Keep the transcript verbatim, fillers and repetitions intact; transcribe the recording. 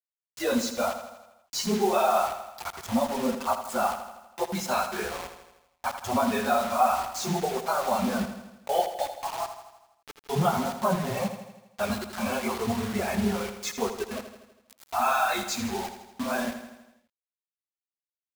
지연 씨가 친구가 자꾸 저만 보면 밥사, 커피사 그래요. 자꾸 저만 내다가 친구 보고 따라고 하면 어? 어? 아, 돈을 안 갖고 왔네? 나는 그 당연하게 얻어먹는 게 아니에요. 이 친구였거든. 아, 이 친구 정말